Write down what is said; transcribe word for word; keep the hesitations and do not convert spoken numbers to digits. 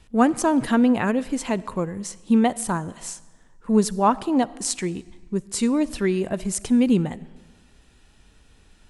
Once on coming out of his headquarters, he met Silas, who was walking up the street with two or three of his committee men.